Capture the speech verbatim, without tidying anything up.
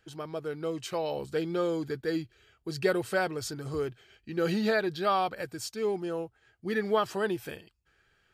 Because my mother know Charles. They know that they was ghetto fabulous in the hood. You know, he had a job at the steel mill. We didn't want for anything.